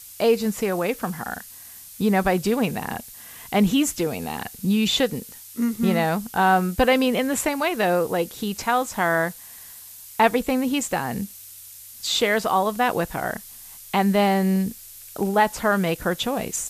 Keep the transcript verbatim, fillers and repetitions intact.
agency away from her, you know, by doing that. And he's doing that. You shouldn't, mm-hmm. you know. Um, but I mean, in the same way, though, like he tells her everything that he's done, shares all of that with her, and then lets her make her choice.